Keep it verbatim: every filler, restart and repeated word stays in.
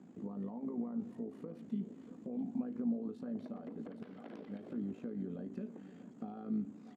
One longer one four fifty, or make them all the same size. It doesn't matter. You show you later. Um,